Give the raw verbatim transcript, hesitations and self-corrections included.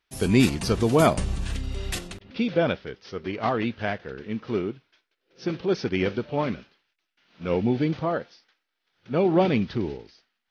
the needs of the well. Key benefits of the R E Packer include simplicity of deployment, no moving parts, no running tools,